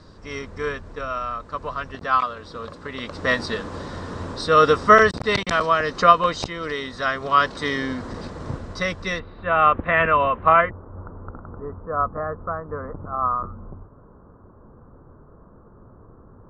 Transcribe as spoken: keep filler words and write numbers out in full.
a good uh, couple hundred dollars, so it's pretty expensive. So the first thing I want to troubleshoot is I want to take this uh, panel apart, this uh, Pathfinder um,